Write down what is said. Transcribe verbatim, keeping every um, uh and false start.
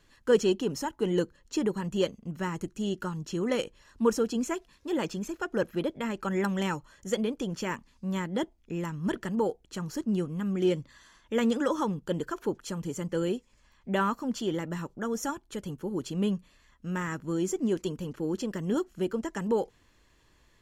Cơ chế kiểm soát quyền lực chưa được hoàn thiện và thực thi còn chiếu lệ. Một số chính sách, nhất là chính sách pháp luật về đất đai còn lỏng lẻo, dẫn đến tình trạng nhà đất làm mất cán bộ trong suốt nhiều năm liền, là những lỗ hổng cần được khắc phục trong thời gian tới. Đó không chỉ là bài học đau xót cho thành phố Hồ Chí Minh, mà với rất nhiều tỉnh thành phố trên cả nước về công tác cán bộ.